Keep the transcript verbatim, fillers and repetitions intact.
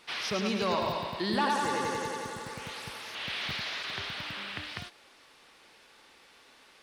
Sonido láser.